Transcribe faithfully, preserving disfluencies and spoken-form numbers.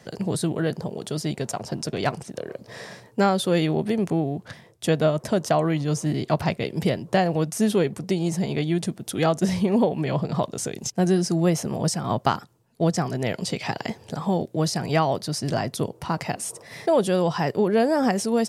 人，或是我认同我就是一个长成这个样子的人。那所以我并不觉得特焦虑就是要拍个影片，但我之所以不定义成一个 YouTube， 主要只是因为我没有很好的摄影机。那这就是为什么我想要把我讲的内容切开来，然后我想要就是来做 podcast， 因为我觉得我还我仍然还是会